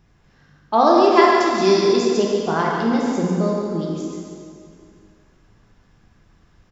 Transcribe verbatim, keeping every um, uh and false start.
All you have to do is take part in a simple quiz.